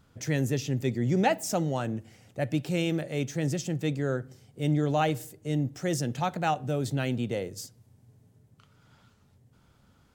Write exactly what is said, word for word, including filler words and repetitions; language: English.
transition figure. You met someone that became a transition figure in your life in prison. Talk about those ninety days.